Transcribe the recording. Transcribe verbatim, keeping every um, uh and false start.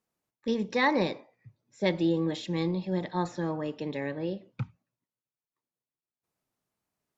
"We've done it," said the Englishman, who had also awakened early.